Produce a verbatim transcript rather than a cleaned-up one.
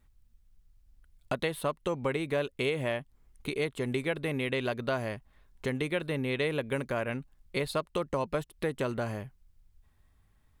ਅਤੇ ਸਭ ਤੋਂ ਬੜੀ ਗੱਲ ਇਹ ਹੈ ਕਿ ਇਹ ਚੰਡੀਗੜ੍ਹ ਦੇ ਨੇੜੇ ਲੱਗਦਾ ਹੈ, ਚੰਡੀਗੜ੍ਹ ਦੇ ਨੇੜੇ ਲੱਗਣ ਕਾਰਨ ਇਹ ਸਭ ਤੋਂ ਟੋਪਐਸਟ 'ਤੇ ਚੱਲਦਾ ਹੈ।